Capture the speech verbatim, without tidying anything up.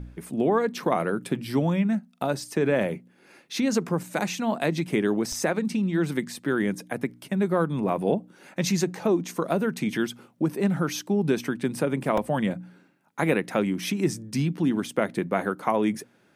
Laura Trotter to join us today. She is a professional educator with seventeen years of experience at the kindergarten level, and she's a coach for other teachers within her school district in Southern California. I got to tell you, she is deeply respected by her colleagues.